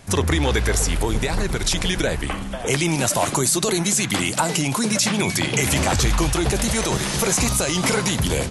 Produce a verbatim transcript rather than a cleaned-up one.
Primo detersivo ideale per cicli brevi. Elimina sporco e sudore invisibili anche in quindici minuti. Efficace contro i cattivi odori. Freschezza incredibile.